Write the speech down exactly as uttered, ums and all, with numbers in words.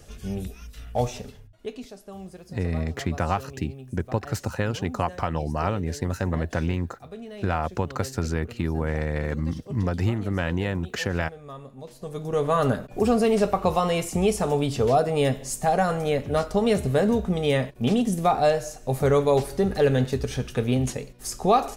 כשהתארחתי בפודקאסט אחר שנקרא פאנורמל, אני אשים לכם גם את הלינק לפודקאסט הזה כי הוא מדהים ומעניין כשלה. mocno wygórowane. Urządzenie zapakowane jest niesamowicie ładnie, starannie, natomiast według mnie Mi Mix dwa S oferował w tym elemencie troszeczkę więcej. W skład